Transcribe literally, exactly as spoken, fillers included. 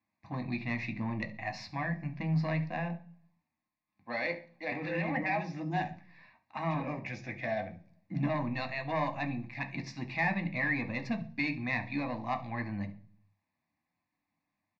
point we can actually go into S-Mart and things like that. Right? Yeah, well, they only have the map. Um, oh, just the cabin. No, no. Well, I mean, it's the cabin area, but it's a big map. You have a lot more than the